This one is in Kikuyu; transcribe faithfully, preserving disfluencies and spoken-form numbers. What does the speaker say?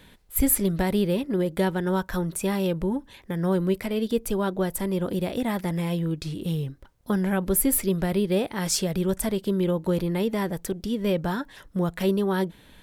Cecily Mbarire niwe gavana wa kaunti ya Embu na nowe muikariri giti wa ngwataniro iria irathana ya U D A. Honorable Cecily Mbarire aciarirwo tariki mirongo iri na ithathatu Dithemba mwaka-ini wa